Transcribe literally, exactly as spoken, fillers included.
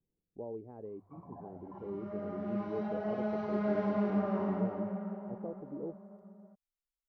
While we had a decent landing page and a mediocre article page, I felt that the